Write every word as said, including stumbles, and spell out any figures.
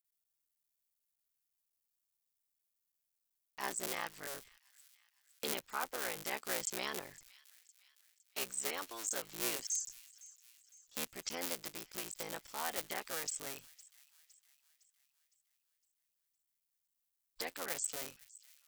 As an adverb. In a proper and decorous manner. Examples of use. He pretended to be pleased and applauded decorously. Decorously.